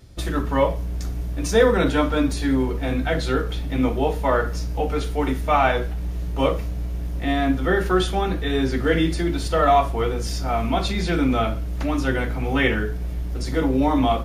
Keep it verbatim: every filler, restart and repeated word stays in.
Tutor Pro, and today we're going to jump into an excerpt in the Wolfart Opus forty-five book. And the very first one is a great etude to start off with. It's uh, much easier than the ones that are going to come later. It's a good warm-up